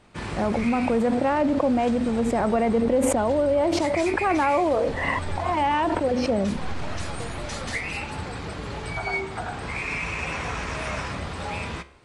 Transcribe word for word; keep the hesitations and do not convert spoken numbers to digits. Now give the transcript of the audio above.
É alguma coisa pra, de comédia pra você. Agora, depressão, eu ia achar que era um canal. É, poxa.